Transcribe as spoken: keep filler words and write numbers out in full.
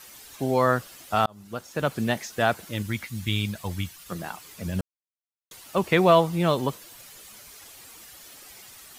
for um, let's set up the next step and reconvene a week from now. And then, okay, well, you know, look.